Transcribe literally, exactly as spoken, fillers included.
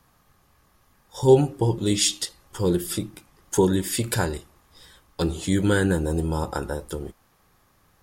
Home published prolifically on human and animal anatomy.